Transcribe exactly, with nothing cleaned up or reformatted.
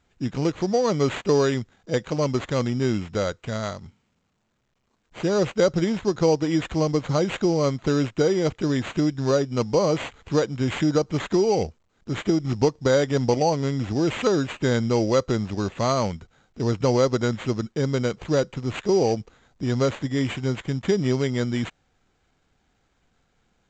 You can look for more on this story at Columbus County News dot com. Sheriff's deputies were called to East Columbus High School on Thursday after a student riding a bus threatened to shoot up the school. The student's book bag and belongings were searched and no weapons were found. There was no evidence of an imminent threat to the school. The investigation is continuing and the